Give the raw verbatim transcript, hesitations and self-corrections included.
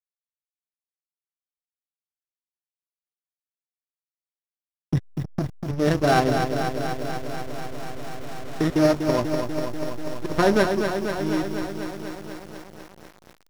Verdade. Faz a